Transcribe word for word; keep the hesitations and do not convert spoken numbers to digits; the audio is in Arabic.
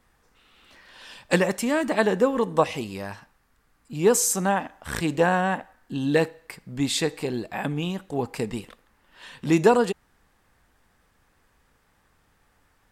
الاعتياد على دور الضحية يصنع خداع لك بشكل عميق وكبير، لدرجة